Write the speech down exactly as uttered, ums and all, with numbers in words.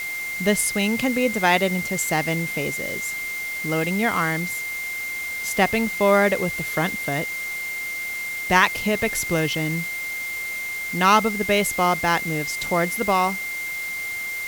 The swing can be divided into seven phases: loading your arms, stepping forward with the front foot, back hip explosion, knob of the baseball bat moves towards the ball,